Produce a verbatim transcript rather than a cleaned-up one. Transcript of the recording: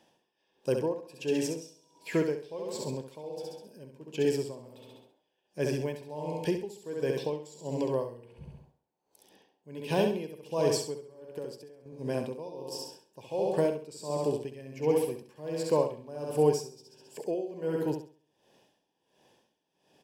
They brought it to Jesus, threw their cloaks on the colt, and put Jesus on it. As he went along, people spread their cloaks on the road. When he came near the place where the road goes down the Mount of Olives, the whole crowd of disciples began joyfully to praise God in loud voices for all the miracles